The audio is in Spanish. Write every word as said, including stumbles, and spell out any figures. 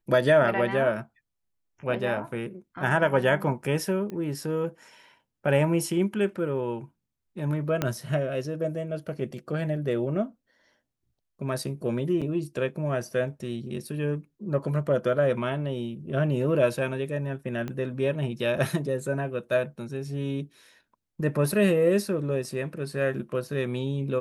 Guayaba, Granada, guayaba, guayaba guayaba. fue. Ajá, la guayaba Ah, con queso, uy, eso parece muy simple, pero es muy bueno. O sea, a veces venden los paqueticos en el de uno, como a cinco mil y uy, trae como bastante. Y eso yo lo compro para toda la semana y no, ni dura, o sea, no llega ni al final del viernes y ya, ya están agotados. Entonces sí, de postres es eso, lo de siempre, o sea, el postre de Milo